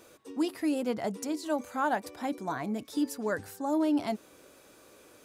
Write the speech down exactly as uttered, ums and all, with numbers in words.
We created a digital product pipeline that keeps work flowing and